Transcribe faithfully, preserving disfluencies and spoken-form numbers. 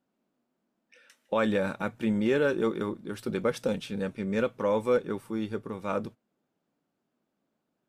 Olha, a primeira eu, eu, eu estudei bastante, né? A primeira prova eu fui reprovado